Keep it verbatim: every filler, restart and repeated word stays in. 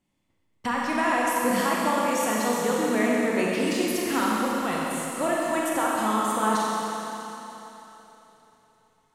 Pack your bags with high-quality essentials you'll be wearing for vacations to come with Quince. Go to quince dot com slash